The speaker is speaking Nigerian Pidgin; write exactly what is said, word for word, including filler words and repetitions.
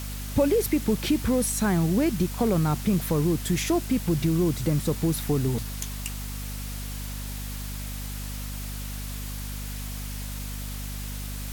Police people keep road sign wey the color na pink for road to show people the road them suppose follow.